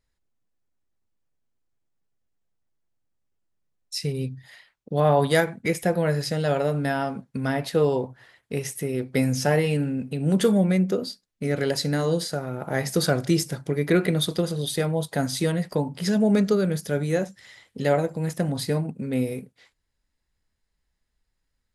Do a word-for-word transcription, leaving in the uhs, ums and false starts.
Sí, wow, ya esta conversación la verdad me ha, me ha hecho este, pensar en, en muchos momentos eh, relacionados a, a estos artistas, porque creo que nosotros asociamos canciones con quizás momentos de nuestra vida y la verdad con esta emoción me,